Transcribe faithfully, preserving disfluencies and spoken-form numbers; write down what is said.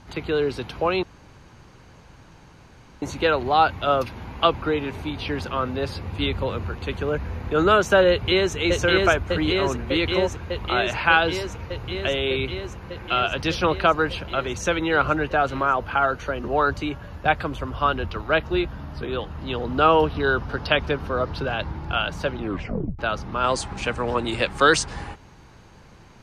particular is a twenty. You get a lot of upgraded features on this vehicle in particular. You'll notice that it is a certified pre-owned vehicle. Uh, it has a uh, additional coverage of a seven-year, one hundred thousand mile powertrain warranty. That comes from Honda directly, so you'll you'll know you're protected for up to that uh, seven years, one thousand miles, whichever one you hit first.